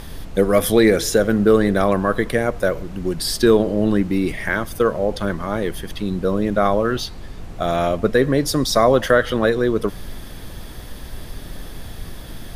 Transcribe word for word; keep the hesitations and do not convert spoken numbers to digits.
At roughly a seven billion dollar market cap, that would still only be half their all-time high of fifteen billion dollars. Uh, but they've made some solid traction lately with the